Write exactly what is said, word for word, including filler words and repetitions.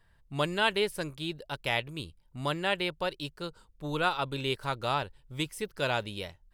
मन्ना डे संगीत अकैडमी मन्ना डे पर इक पूरा अभिलेखागार विकसत करा दी ऐ।